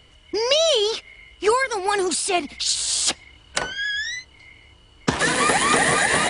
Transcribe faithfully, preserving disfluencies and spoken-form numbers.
Me? You're the one who said shh.